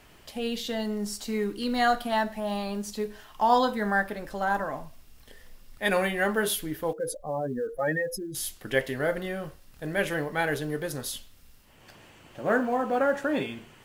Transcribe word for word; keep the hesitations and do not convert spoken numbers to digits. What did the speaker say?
to email campaigns, to all of your marketing collateral. And owning your numbers, we focus on your finances, projecting revenue, and measuring what matters in your business. To learn more about our training,